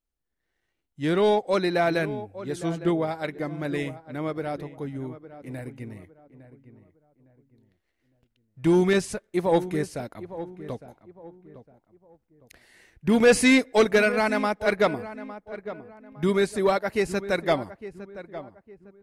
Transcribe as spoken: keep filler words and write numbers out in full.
yeroo ol ilaalan Yesuus duwwaa argan malee nama biraa tokkoyyuu hin argine. Duumessa ifa of keessaa qabu tokko. Duumessi ol gararraa namaatti argama. Duumessi Waaqa keessatti argama.